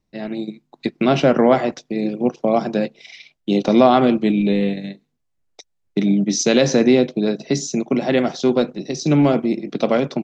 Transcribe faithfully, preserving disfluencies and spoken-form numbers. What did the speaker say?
يعني اتناشر واحد في غرفة واحدة يطلعوا عمل بال بال- بالسلاسة ديت، وتحس إن كل حاجة محسوبة، تحس إن هم ب- بطبيعتهم